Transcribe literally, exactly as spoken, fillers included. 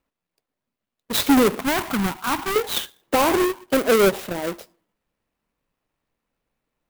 Der stien kwolke mei apels, tarren en oerfruit.